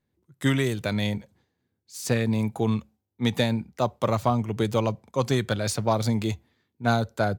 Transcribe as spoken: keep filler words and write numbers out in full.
kyliltä, niin se niin kuin, miten Tappara fanklubi tuolla kotipeleissä varsinkin näyttäytyy,